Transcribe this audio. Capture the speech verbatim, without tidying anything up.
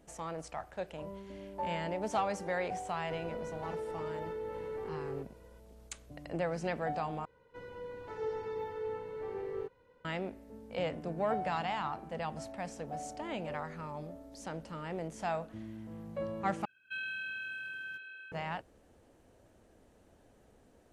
on and start cooking. And it was always very exciting. It was a lot of fun. Um, there was never a dull moment. It, the word got out that Elvis Presley was staying at our home sometime, and so our father that